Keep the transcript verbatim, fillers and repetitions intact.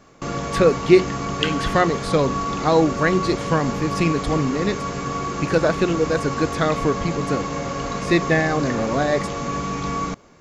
to get things from it. So I'll range it from fifteen to twenty minutes because I feel that that's a good time for people to sit down and relax.